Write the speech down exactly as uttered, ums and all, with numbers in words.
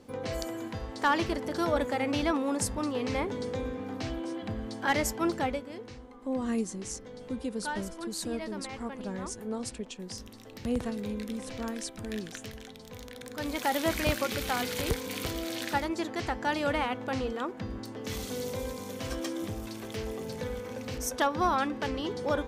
தாளிக்கிறதுக்கு ஒரு கரண்டியில் மூணு ஸ்பூன் எண்ணெய், அரை ஸ்பூன் கடுகு. O Isis, who give us birth to serpents, crocodiles and ostriches, may thy name be thrice praised. கொஞ்சம் கருவேப்பிலையை போட்டு தாளித்து கடைஞ்சிருக்க தக்காளியோட ஆட் பண்ணிடலாம். ஸ்டவ்வை ஆன் பண்ணி ஒரு